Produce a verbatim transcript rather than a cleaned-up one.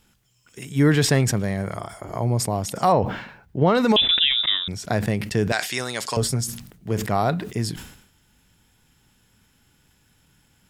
you were just saying something. I almost lost it. Oh, one of the most things I think to that feeling of closeness with God is